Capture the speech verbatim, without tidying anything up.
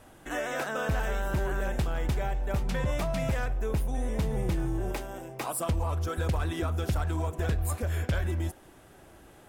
I am a life fool and my God don't make me act the fool. As I walk through the valley of the shadow of death, enemies